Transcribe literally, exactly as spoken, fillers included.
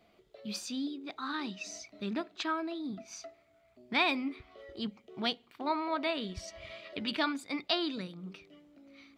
You see the eyes, they look Chinese. Then, you wait four more days, it becomes an A-ling.